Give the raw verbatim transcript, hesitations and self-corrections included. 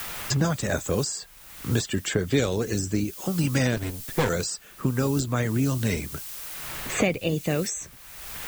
Not Athos. Mister Tréville is the only man in Paris who knows my real name, said Athos.